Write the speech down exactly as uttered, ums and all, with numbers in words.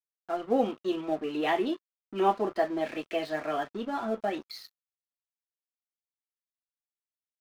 El boom immobiliari no ha portat més riquesa relativa al país.